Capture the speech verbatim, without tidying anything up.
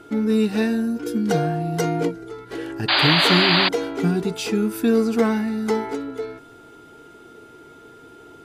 Only here tonight. I can't say, but it sure feels right.